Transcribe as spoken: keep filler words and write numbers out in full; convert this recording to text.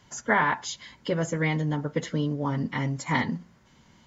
scratch give us a random number between one and ten.